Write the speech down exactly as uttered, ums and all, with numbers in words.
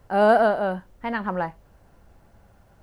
เออเออเออให้นางทำอะไร